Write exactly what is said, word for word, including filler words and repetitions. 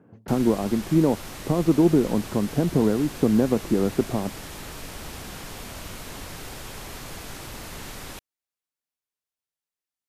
Tango Argentino, Paso Doble und Contemporary zu Never Tear Us Apart.